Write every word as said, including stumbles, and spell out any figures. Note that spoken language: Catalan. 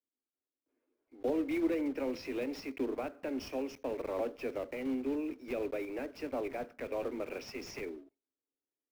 Vol viure entre el silenci turbat tan sols pel rellotge de pèndol i el veïnatge del gat que dorm a recer seu.